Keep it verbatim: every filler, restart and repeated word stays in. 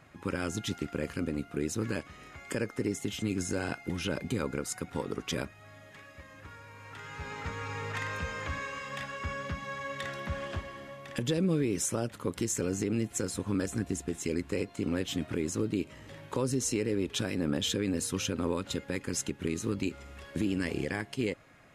po različitih prehrambenih proizvoda karakterističnih za uža geografska područja. Džemovi, slatko, kisela zimnica, suhomesnati specijaliteti, mlečni proizvodi, kozi sirevi, čajne mešavine, sušeno voće, pekarski proizvodi, vina i rakije